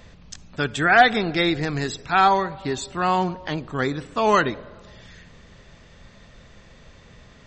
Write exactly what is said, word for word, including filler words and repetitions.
The dragon gave him his power, his throne, and great authority.